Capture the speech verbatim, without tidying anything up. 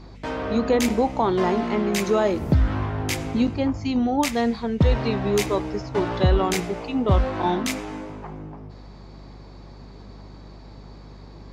You can book online and enjoy it. You can see more than one hundred reviews of this hotel on booking dot com.